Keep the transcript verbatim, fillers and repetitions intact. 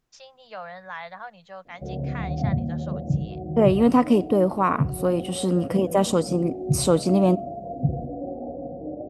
心里有人来，然后你就赶紧看一下你的手机。对，因为它可以对话，所以就是你可以在手机手机那边